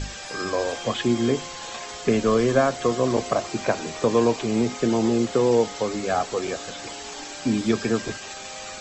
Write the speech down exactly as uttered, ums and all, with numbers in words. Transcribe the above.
lo posible, pero era todo lo practicable, todo lo que en este momento podía, podía hacerse. Y yo creo que